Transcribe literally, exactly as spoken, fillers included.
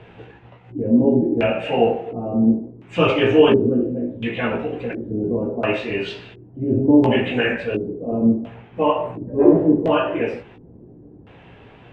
you know, more, uh, for um, firstly avoid as many connectors as you can, or put the connectors in the right places. Use molded connectors, um, but they're often quite, yes.